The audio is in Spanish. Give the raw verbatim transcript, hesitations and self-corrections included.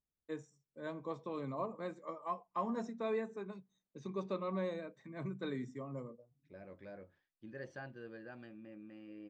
es, era un costo enorme. Es, a, a, aún así todavía es, es un costo enorme tener una televisión, la verdad. Claro, claro. Qué interesante, de verdad. Me, me, me,